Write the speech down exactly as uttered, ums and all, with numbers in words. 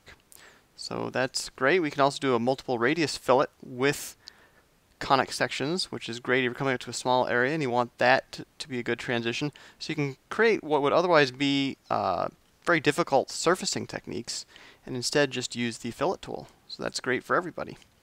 So that's great. We can also do a multiple radius fillet with conic sections, which is great if you're coming up to a small area and you want that to, to be a good transition. So you can create what would otherwise be uh, very difficult surfacing techniques and instead just use the fillet tool. So that's great for everybody.